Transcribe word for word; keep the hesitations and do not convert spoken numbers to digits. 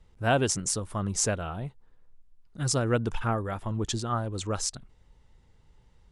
"That isn't so funny," said I, as I read the paragraph on which his eye was resting.